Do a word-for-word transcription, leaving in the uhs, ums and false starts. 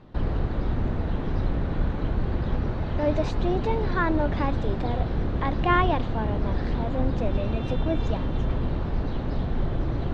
Roedd y stryd yng nghanol Caerdydd ar, ar gau ar ffordd y merched yn dilyn y digwyddiad.